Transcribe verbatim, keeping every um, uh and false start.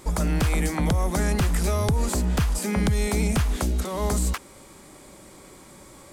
I need it more when you're close to me, close.